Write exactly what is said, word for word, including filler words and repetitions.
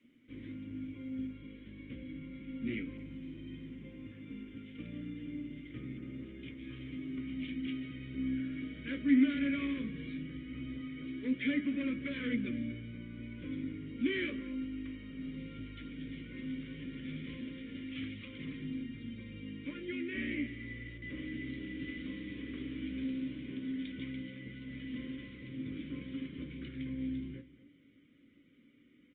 ನೀವು Every man at arms, or capable of bearing them, kneel! On your knees!